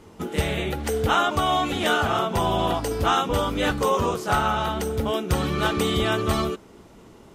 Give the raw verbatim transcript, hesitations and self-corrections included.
Amo mia, amo, amo mia cosa, oh nonna mia, nonna.